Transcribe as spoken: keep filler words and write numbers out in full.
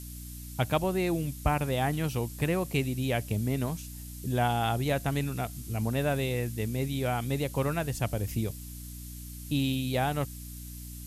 A cabo de un par de años, o creo que diría que menos, la, había también una, la moneda de, de media, media corona desapareció. Y ya nos